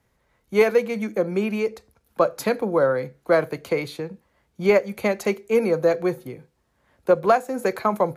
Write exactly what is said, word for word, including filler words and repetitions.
Yeah, they give you immediate but temporary gratification, yet you can't take any of that with you. The blessings that come from